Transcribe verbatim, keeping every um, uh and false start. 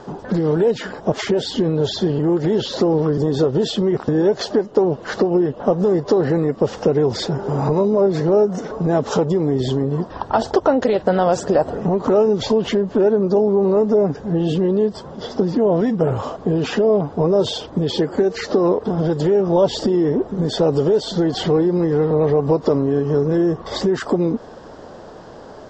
привлечь общественность, юристов, независимых экспертов, чтобы одно и то же не повторился. На мой взгляд, необходимо изменить. А что конкретно, на ваш взгляд? Ну, в крайнем случае, первым долгом надо изменить статью о выборах. И еще у нас не секрет, что две власти не соответствуют своим работам. И слишком